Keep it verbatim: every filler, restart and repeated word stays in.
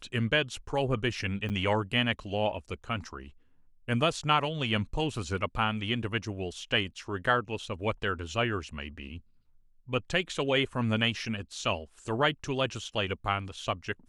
embeds prohibition in the organic law of the country, and thus not only imposes it upon the individual states regardless of what their desires may be, but takes away from the nation itself the right to legislate upon the subject